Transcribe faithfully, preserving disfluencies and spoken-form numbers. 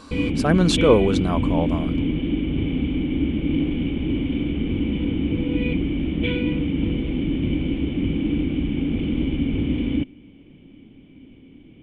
Simon Stowe was now called on.